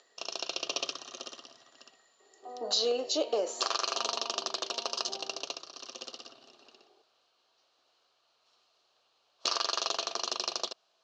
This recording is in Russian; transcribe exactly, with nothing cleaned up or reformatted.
джи джи эс.